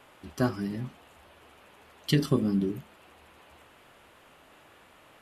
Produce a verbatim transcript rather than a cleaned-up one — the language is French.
Rue Tarayre, quatre-vingt-deux